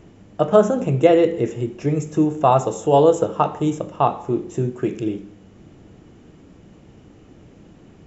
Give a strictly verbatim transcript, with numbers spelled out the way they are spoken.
a person can get it if he drinks too fast or swallows a hard piece of hard food too quickly